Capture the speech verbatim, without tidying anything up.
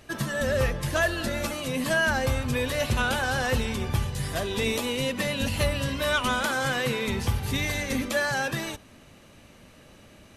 خليني هايم لحالي، خليني بالحلم عايش فيه دامي.